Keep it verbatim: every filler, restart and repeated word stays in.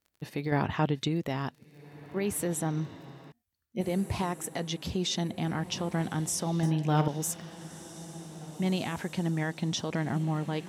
to figure out how to do that. Racism, it impacts education and our children on so many levels. Many African American children are more likely